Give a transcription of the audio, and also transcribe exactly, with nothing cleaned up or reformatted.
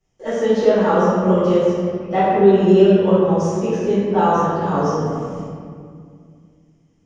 essential housing projects that will yield almost sixteen thousand houses.